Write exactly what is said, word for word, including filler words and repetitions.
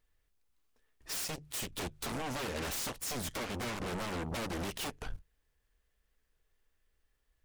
Si tu te trouvais à la sortie du corridor menant au banc de l'équipe,